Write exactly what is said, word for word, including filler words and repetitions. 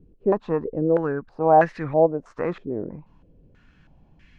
catch it in the loop so as to hold it stationary.